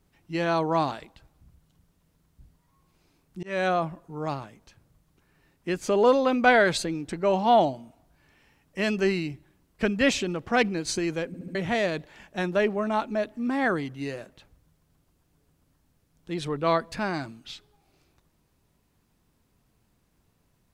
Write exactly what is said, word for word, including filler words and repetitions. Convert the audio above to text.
Yeah, right. Yeah, right. It's a little embarrassing to go home in the condition of pregnancy that they had, and they were not met married yet. These were dark times.